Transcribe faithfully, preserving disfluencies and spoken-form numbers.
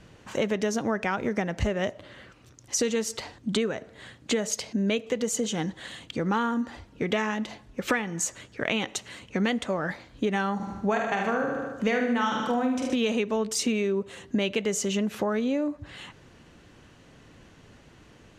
If it doesn't work out, you're going to pivot. So just do it. Just make the decision. Your mom, your dad, your friends, your aunt, your mentor, you know, whatever, they're not going to be able to make a decision for you